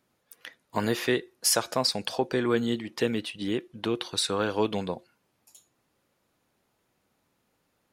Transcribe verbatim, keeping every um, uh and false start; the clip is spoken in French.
En effet, certains sont trop éloignés du thème étudié, d'autres seraient redondants.